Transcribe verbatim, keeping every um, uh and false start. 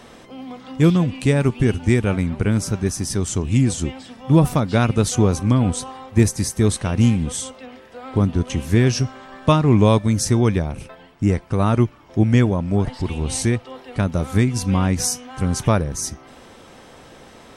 Eu não quero perder a lembrança desse seu sorriso, do afagar das suas mãos, destes teus carinhos. Quando eu te vejo, paro logo em seu olhar. E é claro, o meu amor por você cada vez mais transparece.